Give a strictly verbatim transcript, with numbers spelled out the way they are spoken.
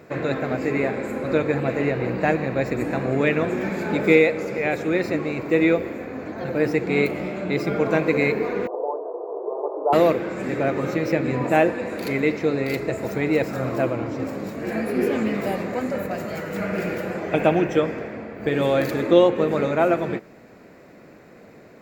con toda esta materia, con todo lo que es materia ambiental, que me parece que está muy bueno y que a su vez el Ministerio me parece que es importante que motivador de la conciencia ambiental el hecho de esta expoferia es fundamental para nosotros. Conciencia ambiental, ¿cuánto falta? Falta mucho, pero entre todos podemos lograr la competencia.